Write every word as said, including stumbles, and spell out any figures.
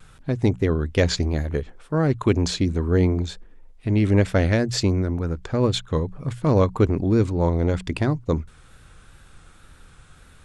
I think they were guessing at it, for I couldn't see the rings, and even if I had seen them with a telescope, a fellow couldn't live long enough to count them.